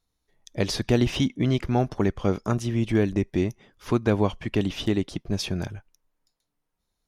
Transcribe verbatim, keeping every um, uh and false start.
Elle se qualifie uniquement pour l'épreuve individuelle d'épée, faute d'avoir pu qualifier l'équipe nationale.